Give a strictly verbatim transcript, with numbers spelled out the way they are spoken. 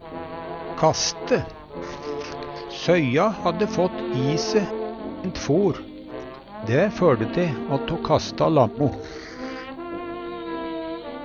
Kastet. Søya hadde fått i seg et fôr. Det førte til at hun kastet lammo.